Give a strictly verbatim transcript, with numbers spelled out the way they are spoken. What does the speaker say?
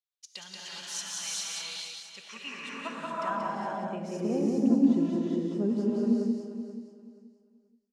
Done outside. The cooking is done. This is